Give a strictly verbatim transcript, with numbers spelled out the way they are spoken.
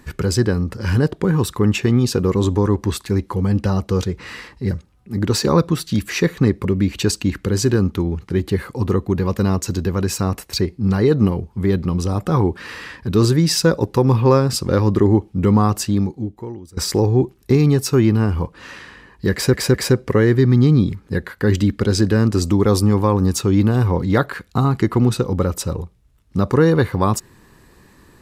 prezident. Hned po jeho skončení se do rozboru pustili komentátoři. Kdo si ale pustí všechny podobých českých prezidentů, tedy těch od roku devatenáct set devadesát tři najednou v jednom zátahu, dozví se o tomhle svého druhu domácím úkolu ze slohu i něco jiného. Jak se, jak se projevy mění, jak každý prezident zdůrazňoval něco jiného, jak a ke komu se obracel. Na projevech Václava